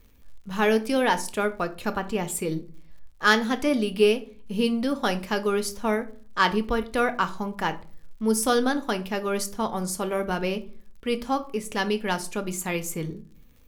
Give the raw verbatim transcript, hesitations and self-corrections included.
ভাৰতীয় ৰাষ্ট্ৰৰ পক্ষপাতী আছিল, আনহাতে লীগে হিন্দু সংখ্যাগৰিষ্ঠৰ আধিপত্যৰ আশংকাত মুছলমান সংখ্যাগৰিষ্ঠ অঞ্চলৰ বাবে পৃথক ইছলামিক ৰাষ্ট্ৰ বিচাৰিছিল।